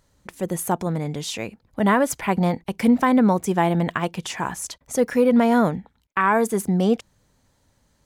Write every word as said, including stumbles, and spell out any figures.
for the supplement industry. When I was pregnant, I couldn't find a multivitamin I could trust, so I created my own. Ours is made